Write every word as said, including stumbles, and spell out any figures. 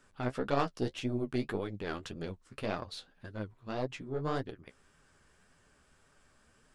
I forgot that you would be going down to milk the cows, and I'm glad you reminded me.